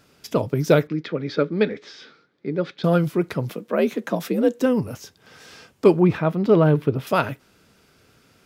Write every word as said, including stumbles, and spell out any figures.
Stop exactly twenty-seven minutes. Enough time for a comfort break, a coffee and a donut. But we haven't allowed for the fact